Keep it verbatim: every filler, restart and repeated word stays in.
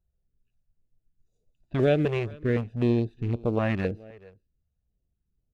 Theramenes brings news to Hippolytus.